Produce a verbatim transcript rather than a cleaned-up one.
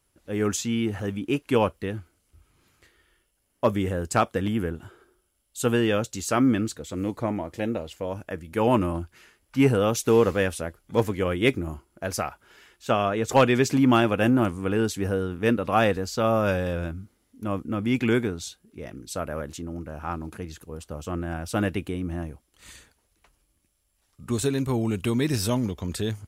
Og jeg vil sige, havde vi ikke gjort det, og vi havde tabt alligevel, så ved jeg også, de samme mennesker, som nu kommer og klandrer os for, at vi gjorde noget, de havde også stået der bag og sagt, hvorfor gjorde I ikke noget? Altså, så jeg tror, det er vist lige mig, hvordan og hvorledes vi havde vendt og drejet det, så øh, når, når vi ikke lykkedes, jamen, så er der jo altid nogen, der har nogle kritiske røster, og sådan er, sådan er det game her jo. Du er selv inde på, Ole, det var midt i sæsonen, du kom til.